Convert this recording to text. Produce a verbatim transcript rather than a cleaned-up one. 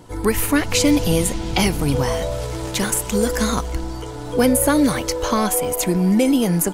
Refraction is everywhere. Just look up. When sunlight passes through millions of